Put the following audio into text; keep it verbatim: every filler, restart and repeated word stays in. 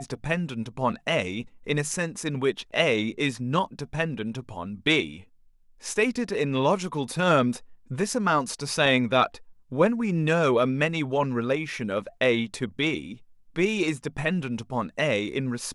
is dependent upon A in a sense in which A is not dependent upon B. Stated in logical terms, this amounts to saying that when we know a many-one relation of A to B, B is dependent upon A in respect